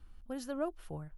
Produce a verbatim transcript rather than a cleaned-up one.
What is the rope for?